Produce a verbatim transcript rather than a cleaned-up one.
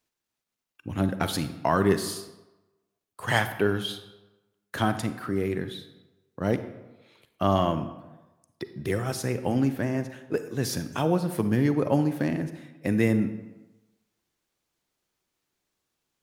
one hundred I've seen artists, crafters, content creators, right? Um, d- dare I say OnlyFans? Li- listen, I wasn't familiar with OnlyFans, and then